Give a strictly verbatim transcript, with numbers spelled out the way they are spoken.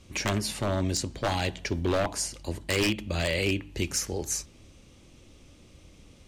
Transform is applied to blocks of eight by eight pixels.